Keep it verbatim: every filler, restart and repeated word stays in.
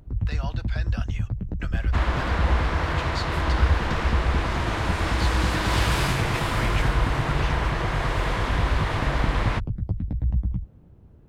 They all depend on you, no matter the weather, emergency, time of day.